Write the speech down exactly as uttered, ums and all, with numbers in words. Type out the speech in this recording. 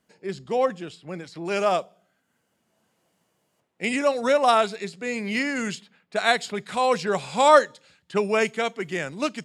is gorgeous when it's lit up. And you don't realize it's being used to actually cause your heart to wake up again. Look at